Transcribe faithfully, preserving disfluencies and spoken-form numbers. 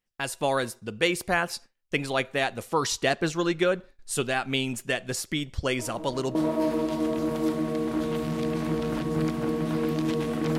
as far as the base paths, things like that. The first step is really good, so that means that the speed plays up a little bit.